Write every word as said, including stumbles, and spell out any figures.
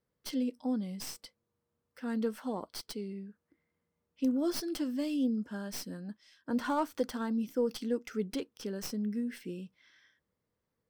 brutally honest, kind of hot too. He wasn't a vain person, and half the time he thought he looked ridiculous and goofy.